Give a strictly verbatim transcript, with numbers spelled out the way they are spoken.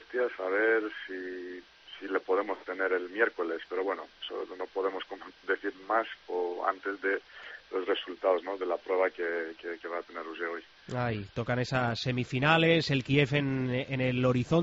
A ver si, si le podemos tener el miércoles, pero bueno, eso no podemos decir más o antes de los resultados, ¿no?, de la prueba que, que, que va a tener Roger hoy. Ay, tocan esas semifinales, el Kiev en, en el horizonte.